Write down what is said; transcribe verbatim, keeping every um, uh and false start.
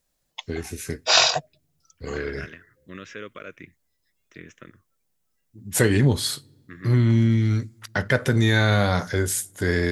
Sí, sí, sí. Bueno, Eh, dale. Uno cero para ti. Sigue estando. Seguimos. Ujú. Mm, acá tenía este.